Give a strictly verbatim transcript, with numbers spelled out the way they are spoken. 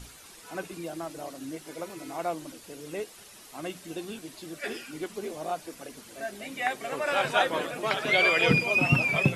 அனைத்து இந்திய அண்ணா திராவிட முன்னேற்ற கழகம் இந்த நாடாளுமன்ற தேர்தலிலே அனைத்து இடங்களில் வெற்றி பெற்று மிகப்பெரிய வரலாற்றை படைக்கப்பட்டது.